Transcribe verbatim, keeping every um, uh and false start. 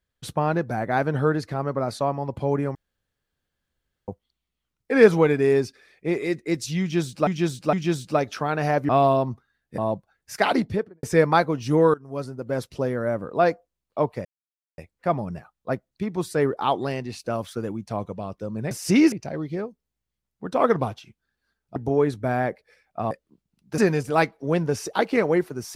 responded back. I haven't heard his comment, but I saw him on the podium. It is what it is. It, it it's you just like you just like you just like trying to have your um uh, Scottie Pippen said Michael Jordan wasn't the best player ever. Like, okay, hey, come on now. Like, people say outlandish stuff so that we talk about them. And hey, season Tyreek Hill, we're talking about you. Our boys back. Uh, this is like when the I can't wait for the